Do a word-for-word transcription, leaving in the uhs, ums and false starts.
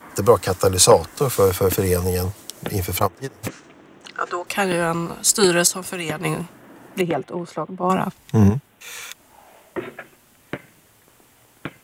jättebra katalysator för, för föreningen inför framtiden. Ja, då kan ju en styrelse och förening bli helt oslagbara. Mm.